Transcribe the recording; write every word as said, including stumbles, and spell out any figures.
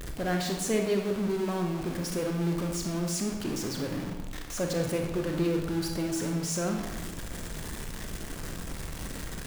But I should say they wouldn't be long because they'd only got small suitcases with them, such as they'd put a day or two's things in himself.